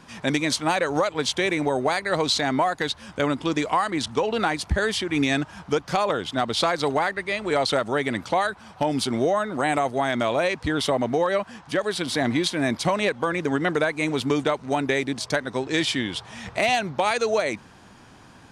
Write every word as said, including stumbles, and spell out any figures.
and begins tonight at Rutledge Stadium, where Wagner hosts San Marcos. That will include the Army's Golden Knights parachuting in the colors. Now, besides the Wagner game, we also have Reagan and Clark, Holmes and Warren, Randolph Y M L A, Pearsall Memorial, Jefferson Sam Houston, and Tony at Bernie. Remember, that game was moved up one day due to technical issues. And by the way,